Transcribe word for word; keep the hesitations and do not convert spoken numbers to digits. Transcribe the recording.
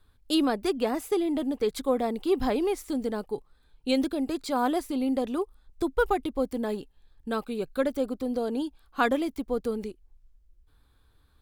ఈ మధ్య గ్యాస్ సిలిండర్ను తెచ్చుకోడానికి భయమేస్తుంది నాకు, ఎందుకంటే చాలా సిలిండర్లు తుప్పు పట్టిపోతున్నాయి. నాకు ఎక్కడ తెగుతుందో అని హడలెత్తిపోతోంది.